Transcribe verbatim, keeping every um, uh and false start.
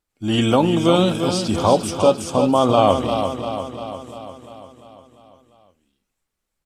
Lilongwe ist die Hauptstadt von Malawi.